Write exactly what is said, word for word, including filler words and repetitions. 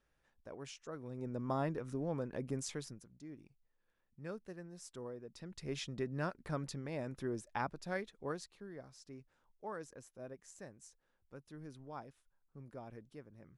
that were struggling in the mind of the woman against her sense of duty. Note that in this story, the temptation did not come to man through his appetite or his curiosity or his aesthetic sense, but through his wife, whom God had given him.